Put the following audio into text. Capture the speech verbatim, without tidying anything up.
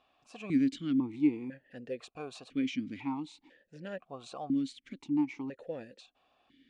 Considering the time of year and the exposed situation of the house, the night was almost preternaturally quiet.